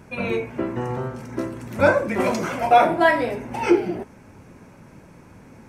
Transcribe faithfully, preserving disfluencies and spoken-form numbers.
Hindi ka mukha. Ano ba niya?